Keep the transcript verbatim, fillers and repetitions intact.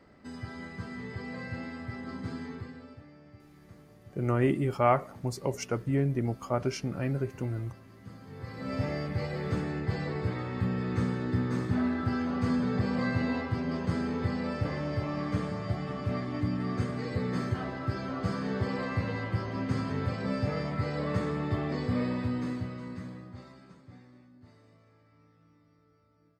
Der neue Irak muss auf stabilen demokratischen Einrichtungen